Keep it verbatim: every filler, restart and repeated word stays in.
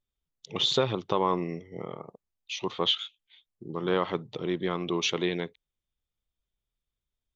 والساحل طبعا آه، مشهور فشخ. ليا واحد قريبي عنده شاليه هناك.